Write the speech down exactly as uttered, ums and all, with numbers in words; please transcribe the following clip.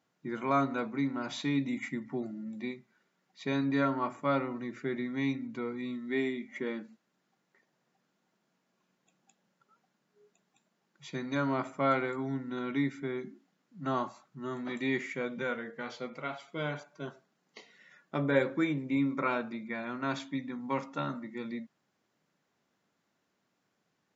Irlanda prima sedici punti. Se andiamo a fare un riferimento invece, se andiamo a fare un rifer... no, non mi riesce a dare casa trasferta. Vabbè, quindi in pratica è una sfida importante che li